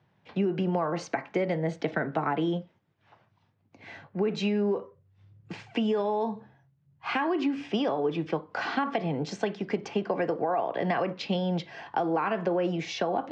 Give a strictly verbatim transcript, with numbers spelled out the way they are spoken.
you would be more respected in this different body? Would you feel, how would you feel? Would you feel confident, just like you could take over the world? And that would change a lot of the way you show up